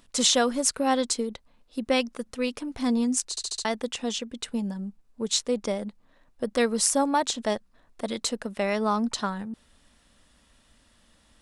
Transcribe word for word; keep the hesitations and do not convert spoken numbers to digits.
To show his gratitude, he begged the three companions to divide the treasure between them, which they did, but there was so much of it that it took a very long time.